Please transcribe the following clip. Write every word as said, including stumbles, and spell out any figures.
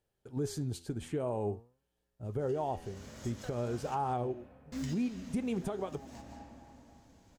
listens to the show uh, very often because uh, we didn't even talk about the